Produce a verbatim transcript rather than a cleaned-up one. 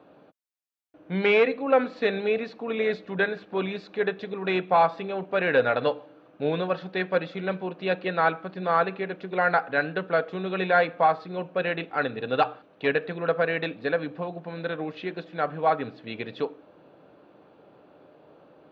Marykulam saint Mary സ്കൂളിലെ students police കേഡറ്റുകളുടെ passing out parade നടന്നു. മൂന്ന് വർഷത്തെ പരിശീലനം പൂർത്തിയാക്കിയ നാൽപ്പത്തിനാല് കേഡറ്റുകളാണ് രണ്ട് പ്ലാറ്റൂണുകളിലായി പാസിംഗ് ഔട്ട് പരേഡിൽ അണിനിരുന്നത്. കേഡറ്റുകളുടെ പരേഡിൽ ജലവിഭവ വകുപ്പ് മന്ത്രി റോഷി അഗസ്റ്റിൻ അഭിവാദ്യം സ്വീകരിച്ചു.